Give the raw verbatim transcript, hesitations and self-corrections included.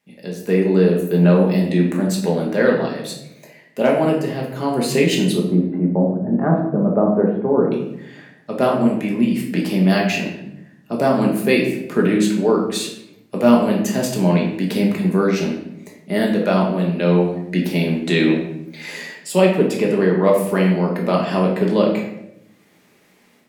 as they live the know and do principle in their lives, that I wanted to have conversations with these people and ask them about their story, about when belief became action, about when faith produced works, about when testimony became conversion, and about when know became do. So I put together a rough framework about how it could look.